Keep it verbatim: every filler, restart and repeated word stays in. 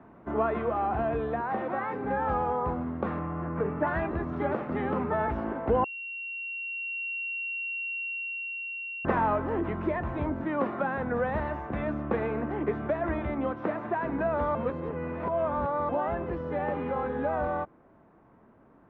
While you are alive, I know sometimes it's just too much. Walk out, you can't seem to find rest. This pain is buried in your chest, I know. But want to share your love.